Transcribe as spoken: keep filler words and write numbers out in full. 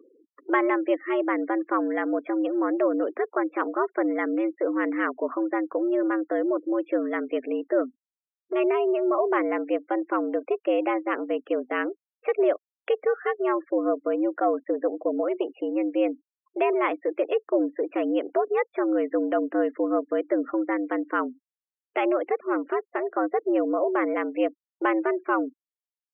Bàn làm việc hay bàn văn phòng là một trong những món đồ nội thất quan trọng góp phần làm nên sự hoàn hảo của không gian cũng như mang tới một môi trường làm việc lý tưởng. Ngày nay những mẫu bàn làm việc văn phòng được thiết kế đa dạng về kiểu dáng, chất liệu, kích thước khác nhau phù hợp với nhu cầu sử dụng của mỗi vị trí nhân viên, đem lại sự tiện ích cùng sự trải nghiệm tốt nhất cho người dùng đồng thời phù hợp với từng không gian văn phòng. Tại nội thất Hoàng Phát sẵn có rất nhiều mẫu bàn làm việc, bàn văn phòng,